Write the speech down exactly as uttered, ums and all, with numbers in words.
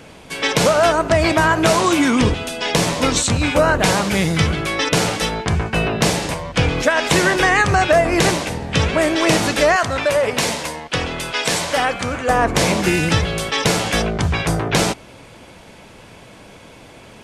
Well, babe, I know you will see what I mean. Try to remember, baby, when we're together, baby, just how good life can be.